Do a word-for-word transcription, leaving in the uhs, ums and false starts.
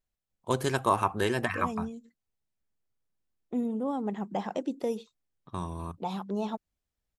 Ồ thế là cậu học đấy là đại Tức học là à? như ừ, đúng rồi, mình học đại học ép pê tê, Ờ, đại học nha, không